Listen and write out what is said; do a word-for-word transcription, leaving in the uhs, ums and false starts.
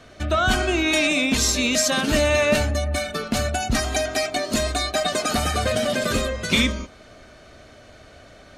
Τον μισήσανε